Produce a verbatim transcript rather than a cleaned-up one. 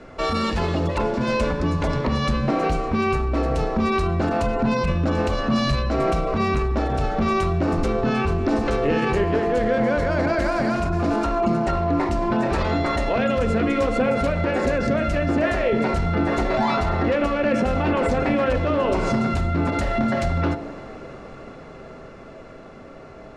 Suéltense, suéltense. Quiero ver esas manos arriba de todos.